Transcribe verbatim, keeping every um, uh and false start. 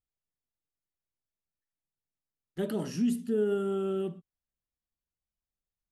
D'accord, juste euh,